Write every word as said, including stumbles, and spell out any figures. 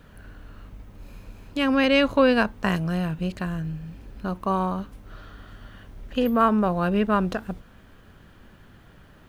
ยังไม่ได้คุยกับแต่งเลยอ่ะพี่การแล้วก็พี่บอมบอกว่าพี่บอมจะ